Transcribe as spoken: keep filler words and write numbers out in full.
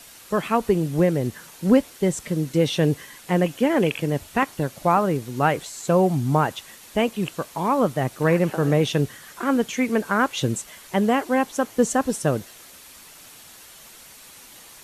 for helping women with this condition. And again, it can affect their quality of life so much. Thank you for all of that great information on the treatment options. And that wraps up this episode.